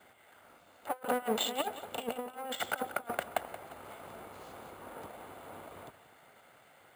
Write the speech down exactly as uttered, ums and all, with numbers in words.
Парня Джек или малышка как-то?